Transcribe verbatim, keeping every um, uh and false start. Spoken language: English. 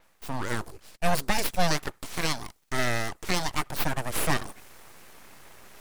forever. It was basically like a pilot, uh, pilot episode of a show.